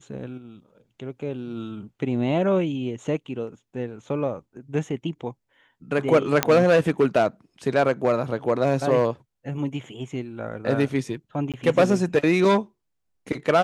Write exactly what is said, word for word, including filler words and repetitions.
el, creo que el primero y Sekiro, del, solo de ese tipo. De Recuer- ¿Recuerdas ahí, la dificultad? Sí la recuerdas, recuerdas la dif- eso. es muy difícil, la Es verdad. difícil. Son ¿Qué pasa difíciles. si te digo que